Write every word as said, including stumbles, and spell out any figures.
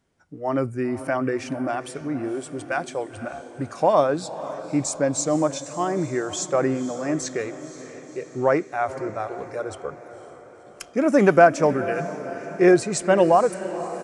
One of the foundational maps that we used was Batchelder's map. Because he'd spent so much time here studying the landscape it, right after the Battle of Gettysburg. The other thing that Batchelder did is he spent a lot of